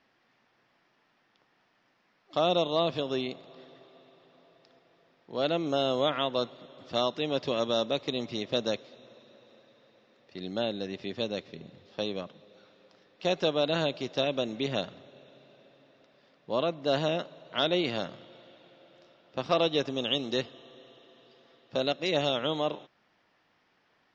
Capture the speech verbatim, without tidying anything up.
قال الرافضي: ولما وعظت فاطمة أبا بكر في فدك، في المال الذي في فدك في خيبر، كتب لها كتابا بها وردها عليها، فخرجت من عنده فلقيها عمر